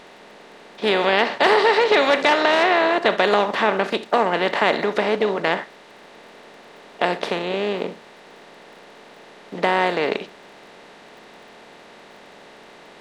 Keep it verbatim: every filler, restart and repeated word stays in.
หิวไหมหิวเหมือนกันเลยเดี๋ยวไปลองทำน้ำพริกอ่องแล้วเดี๋ยวถ่ายรูปไปให้ดูนะโอเคได้เลย